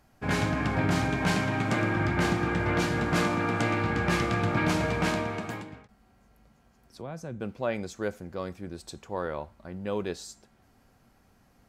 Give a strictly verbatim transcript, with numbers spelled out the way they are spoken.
So as I've been playing this riff and going through this tutorial, I noticed